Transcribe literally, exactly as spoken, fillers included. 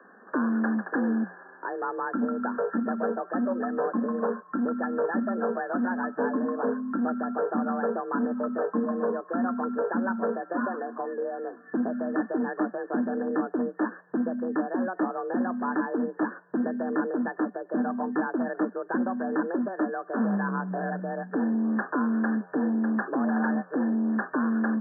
Ay, mamacita, te cuento que tú me motivas. Y que al mirarte no puedo tragar saliva. Porque con todo esto, mami, tú te tienes. Yo quiero conquistarla porque sé que me conviene. Es que ella tiene algo sensual que me hipnotiza. Que sin quererlo todo me lo paraliza. Vete, mamita, que te quiero complacer. Disfrutando plenamente de lo que quieras hacer. Voy a darle